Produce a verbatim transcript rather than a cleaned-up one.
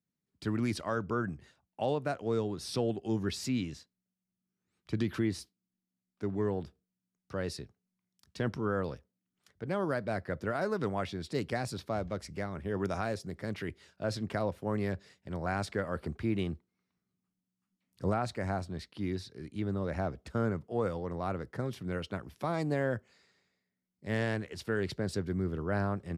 to release our burden. All of that oil was sold overseas to decrease the world pricing temporarily. But now we're right back up there. I live in Washington State. Gas is five bucks a gallon here. We're the highest in the country. Us in California and Alaska are competing. Alaska has an excuse, even though they have a ton of oil, and a lot of it comes from there. It's not refined there, and it's very expensive to move it around. And